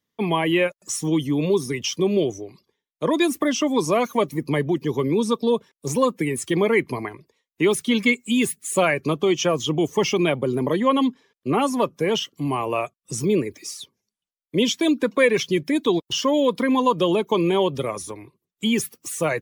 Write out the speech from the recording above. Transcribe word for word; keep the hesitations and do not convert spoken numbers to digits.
має свою музичну мову. Робінс прийшов у захват від майбутнього мюзиклу з латинськими ритмами. І оскільки Іст-Сайд на той час вже був фешенебельним районом, назва теж мала змінитись. Між тим, теперішній титул шоу отримало далеко не одразу. Іст-Сайд